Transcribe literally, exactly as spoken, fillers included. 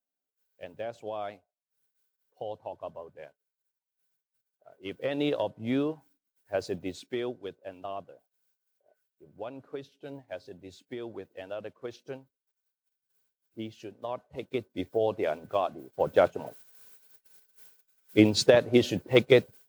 And that's why Paul talked about that. Uh, if any of you has a dispute with another, if one Christian has a dispute with another Christian, he should not take it before the ungodly for judgment. Instead, he should take it